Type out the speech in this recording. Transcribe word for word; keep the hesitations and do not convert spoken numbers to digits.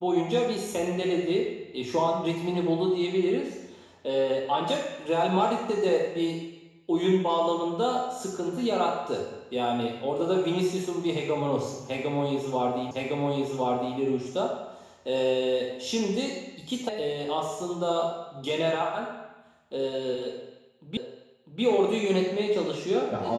boyunca bir sendeledi. E, şu an ritmini buldu diyebiliriz. E, ancak Real Madrid'de de bir oyun bağlamında sıkıntı yarattı. Yani orada da Vinicius'un bir hegemonyası vardı, hegemonyası vardı ileri uçta. E, şimdi iki tane e, aslında general e, bir, bir orduyu yönetmeye çalışıyor. Ya,